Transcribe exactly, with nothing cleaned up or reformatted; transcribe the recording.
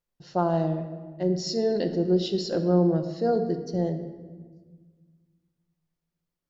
a fire, and soon a delicious aroma filled the tent.